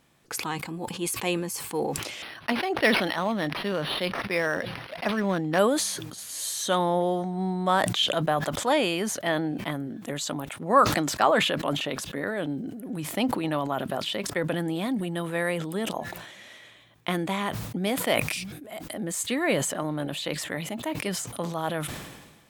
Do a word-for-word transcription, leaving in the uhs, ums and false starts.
looks like and what he's famous for. I think there's an element, too, of Shakespeare. Everyone knows so much about the plays, and, and there's so much work and scholarship on Shakespeare, and we think we know a lot about Shakespeare, but in the end, we know very little. And that mythic, mysterious element of Shakespeare, I think that gives a lot of